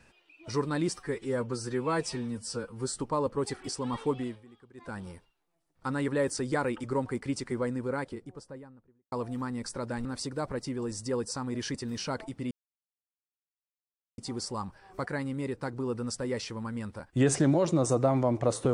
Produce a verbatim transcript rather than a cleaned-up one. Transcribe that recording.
Журналистка и обозревательница выступала против исламофобии в Великобритании. Она является ярой и громкой критикой войны в Ираке и постоянно привлекала внимание к страданиям. Она всегда противилась сделать самый решительный шаг и перейти в ислам. По крайней мере, так было до настоящего момента. Если можно, задам вам простой